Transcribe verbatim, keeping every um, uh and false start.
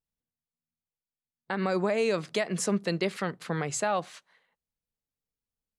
And my way of getting something different for myself